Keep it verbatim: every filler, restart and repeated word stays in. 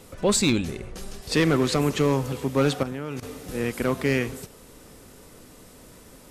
posible. Sí, me gusta mucho el fútbol español. Eh, creo que